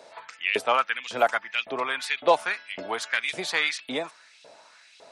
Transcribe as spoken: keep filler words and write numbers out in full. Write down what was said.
Y a esta hora tenemos en la capital turolense doce, en Huesca dieciséis y en